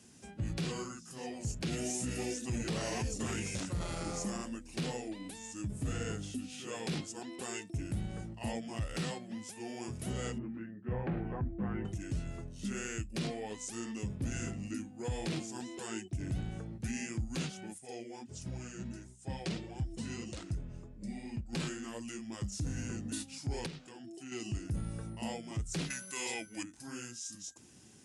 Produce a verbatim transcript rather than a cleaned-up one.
Third Coast boys, the wild thinking. Designer clothes and fashion shows. I'm thinking all my albums going platinum and gold. I'm thinking Jaguars in the Bentley Rolls. I'm thinking being rich before I'm twenty-four. I'm feeling wood grain all in my tin and truck. I'm feeling all my teeth up with Prince's.